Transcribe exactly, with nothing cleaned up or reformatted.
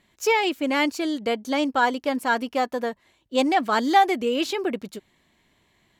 തുടർച്ചയായി financial deadline പാലിക്കാൻ സാധിക്കാത്തത് എന്നെ വല്ലാതെ ദേഷ്യം പിടിപ്പിച്ചു.